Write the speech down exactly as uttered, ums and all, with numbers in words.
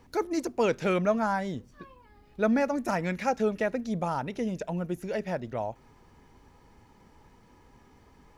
ก็นี่จะเปิดเทอมแล้วไงแล้วแม่ต้องจ่ายเงินค่าเทอมแกตั้งกี่บาทนี่แกยังจะเอาเงินไปซื้อ ไอแพด อีกเหรอ